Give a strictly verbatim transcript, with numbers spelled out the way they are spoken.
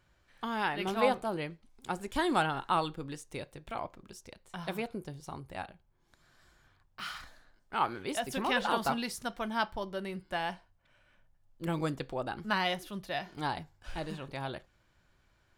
Ah, nej, reklam... man vet aldrig. Alltså det kan ju vara all publicitet är bra publicitet. Ah. Jag vet inte hur sant det är. Ah. Ja, men visst, jag det tror kan kanske de som lyssnar på den här podden inte... De går inte på den. Nej, jag tror inte det. Nej, nej det tror inte jag heller.